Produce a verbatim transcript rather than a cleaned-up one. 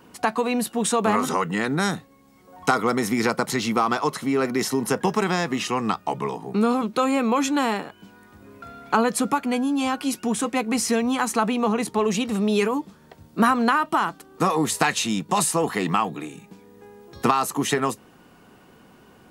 takovým způsobem? Rozhodně ne. Takhle my zvířata přežíváme od chvíle, kdy slunce poprvé vyšlo na oblohu. No, to je možné. Ale co pak není nějaký způsob, jak by silní a slabí mohli spolu žít v míru? Mám nápad. To už stačí. Poslouchej, Mowgli. Tvá zkušenost